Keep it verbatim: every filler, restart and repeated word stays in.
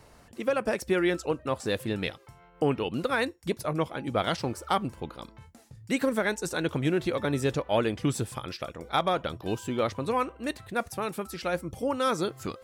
Developer Experience und noch sehr viel mehr. Und obendrein gibt's auch noch ein Überraschungsabendprogramm. Die Konferenz ist eine community-organisierte All-Inclusive-Veranstaltung, aber dank großzügiger Sponsoren mit knapp zweihundertfünfzig Schleifen pro Nase für